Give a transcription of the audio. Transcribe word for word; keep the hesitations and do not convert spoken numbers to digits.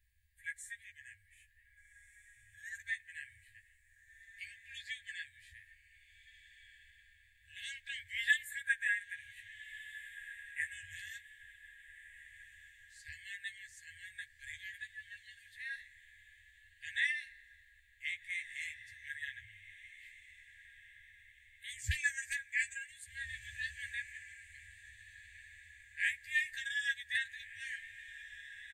Flexible बनाવ્યું છે, broad base બનાવ્યું છે, ઇન્ક્લુઝિવ બનાવ્યું છે, લોંગ ટર્મ વિઝન સાથે તૈયાર કર્યું છે. એનો લાભ સામાન્યમાં સામાન્ય પરિવારને પણ મળવાનો છે અને એકે એક જમાનિયાને મળવાનો છે. કૌશલ્ય વર્ધન કેન્દ્રનું સમય ગુજરાતમાં નેતૃત્વ આઈટીઆઈ કરનારા વિદ્યાર્થીઓ પણ